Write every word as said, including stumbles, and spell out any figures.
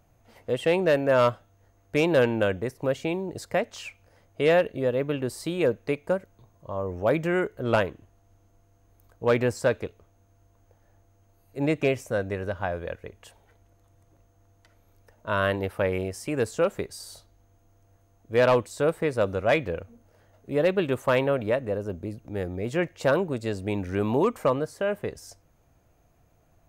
We are showing then uh, pin and uh, disk machine sketch. Here you are able to see a thicker or wider line, wider circle. In this case uh, there is a higher wear rate. And if I see the surface, wear out surface of the rider, we are able to find out, yeah, there is a big, major chunk which has been removed from the surface.